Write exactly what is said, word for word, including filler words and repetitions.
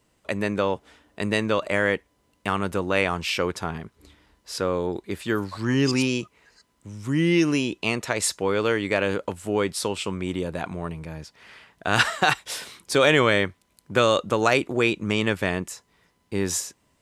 and then they'll and then they'll air it on a delay on Showtime. So if you're really, really anti-spoiler, you got to avoid social media that morning, guys. Uh, so anyway, the the lightweight main event is